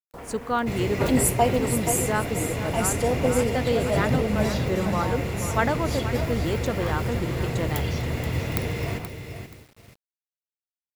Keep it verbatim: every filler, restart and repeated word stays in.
சுக்கான் ஏறுவதற்கு மிகவும் எளிதாக இருப்பதால் இத்தகைய கேனோக்கள் பெரும்பாலும் படகோட்டத்திற்கு ஏற்றவையாக இருக்கின்றன.